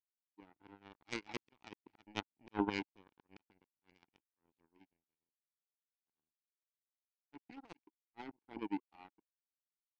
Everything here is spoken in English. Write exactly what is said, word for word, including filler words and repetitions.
Yeah, I don't know. I, I, I have no, no rank or, or nothing to point out as far as a reason goes. Um, I feel like I'm kind of the opposite.